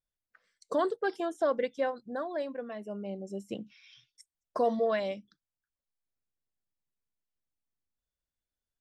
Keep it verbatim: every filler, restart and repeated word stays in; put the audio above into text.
Conta um pouquinho sobre, que eu não lembro mais ou menos, assim, como é.